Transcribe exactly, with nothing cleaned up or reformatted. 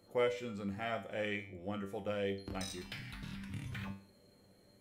questions, and have a wonderful day. Thank you.